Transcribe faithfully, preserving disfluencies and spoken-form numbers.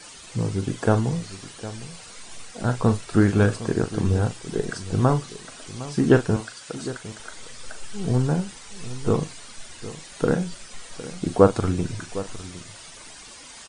nos dedicamos a construir la estereotomía de este mouse. Sí, ya tenemos una, dos, tres y cuatro líneas.